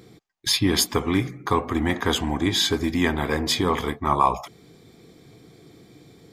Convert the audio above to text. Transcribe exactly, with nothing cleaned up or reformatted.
S'hi establí que el primer que es morís cediria en herència el regne a l'altre.